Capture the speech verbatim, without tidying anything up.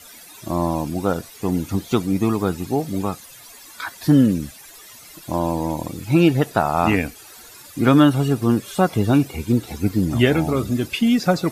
어, 뭔가 좀 정치적 의도를 가지고 뭔가 같은, 어, 행위를 했다. 예. 이러면 사실 그건 수사 대상이 되긴 되거든요. 예를 들어서 이제 피의 사실